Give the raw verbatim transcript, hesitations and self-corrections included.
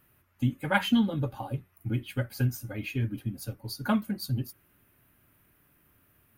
The irrational number pi, which represents the ratio between a circle's circumference and its